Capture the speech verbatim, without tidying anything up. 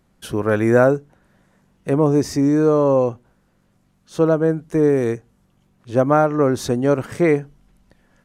su realidad, hemos decidido solamente llamarlo el señor G,